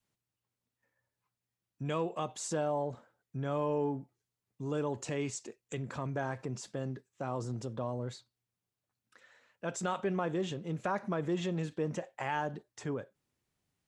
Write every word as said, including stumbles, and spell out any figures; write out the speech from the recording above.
No upsell, no little taste and come back and spend thousands of dollars. That's not been my vision. In fact, my vision has been to add to it.